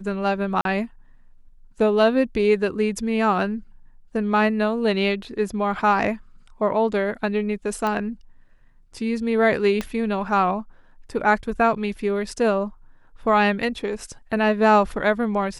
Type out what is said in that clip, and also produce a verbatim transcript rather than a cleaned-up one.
then love am I. Though love it be that leads me on, then mine no lineage is more high, or older underneath the sun. To use me rightly few know how, to act without me fewer still, for I am interest, and I vow for evermore